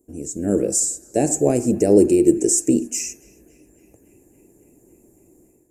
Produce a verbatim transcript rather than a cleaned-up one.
He's nervous. That's why he delegated the speech.